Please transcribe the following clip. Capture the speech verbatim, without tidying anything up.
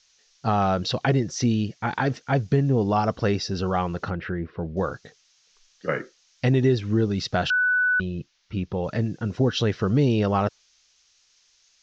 Um, so I didn't see, I, I've, I've been to a lot of places around the country for work. Right. And it is really special to meet people. And unfortunately for me, a lot of